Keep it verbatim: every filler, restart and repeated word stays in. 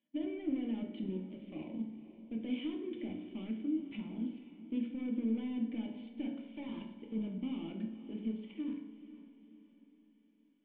Then they went out to meet the foe, but they hadn't got far from the palace before the lad got stuck fast in a bog with his hat.